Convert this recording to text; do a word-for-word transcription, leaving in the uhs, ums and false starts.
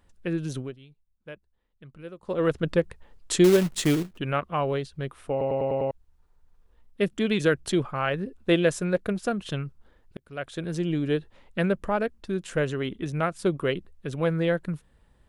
as it is witty, that in political arithmetic, two and two do not always make four. If duties are too high, they lessen the consumption, the collection is eluded, and the product to the treasury is not so great as when they are confined.